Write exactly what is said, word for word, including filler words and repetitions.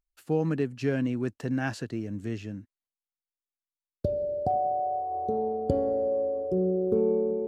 formative journey with tenacity and vision.